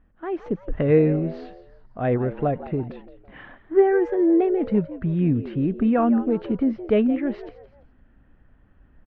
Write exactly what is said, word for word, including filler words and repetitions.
I suppose, I reflected, there is a limit of beauty beyond which it is dangerous to